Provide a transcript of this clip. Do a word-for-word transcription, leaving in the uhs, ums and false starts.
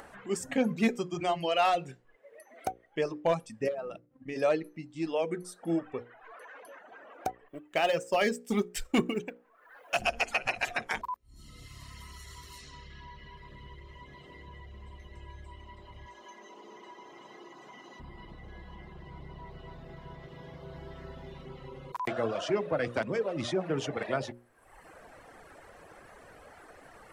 os cambitos do namorado. Pelo porte dela, melhor ele pedir logo desculpa. O cara é só estrutura. Recaudación para esta nueva edición del Superclásico.